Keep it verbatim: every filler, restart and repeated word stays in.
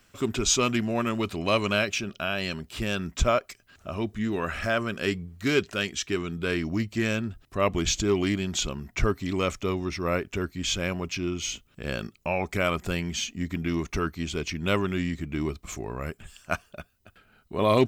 Welcome to Sunday Morning with the Love in Action. I am Ken Tuck. I hope you are having a good Thanksgiving Day weekend. Probably still eating some turkey leftovers, right? Turkey sandwiches and all kind of things you can do with turkeys that you never knew you could do with before, right? Well, I hope